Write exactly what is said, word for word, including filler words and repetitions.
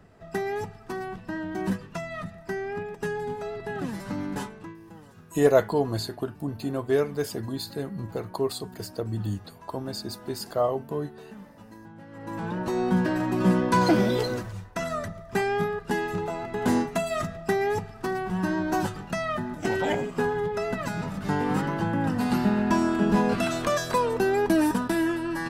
Era come se quel puntino verde seguisse un percorso prestabilito, come se Space Cowboy